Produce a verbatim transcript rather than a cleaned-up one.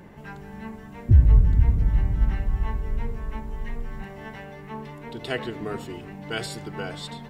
Detective Murphy, best of the best.